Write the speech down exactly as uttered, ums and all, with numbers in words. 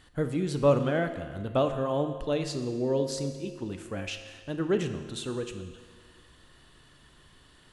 Her views about America and about her own place in the world seemed equally fresh and original to Sir Richmond.